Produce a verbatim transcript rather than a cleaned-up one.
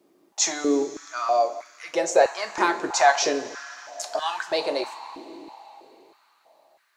to uh, against that impact protection, along with making a